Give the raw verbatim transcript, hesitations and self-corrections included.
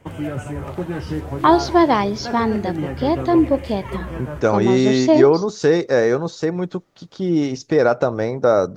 Aos baralhos van de boqueta em boqueta. Então, e eu não sei, é, eu não sei muito o que, que esperar também da,